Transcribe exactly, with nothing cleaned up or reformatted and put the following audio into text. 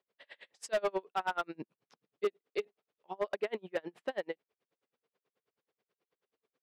So um, it, it all, again, you get thin. It,